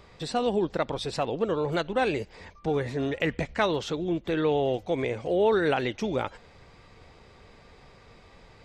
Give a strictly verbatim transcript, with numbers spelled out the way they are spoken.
Procesados o ultraprocesados. Bueno, los naturales, pues el pescado según te lo comes o la lechuga.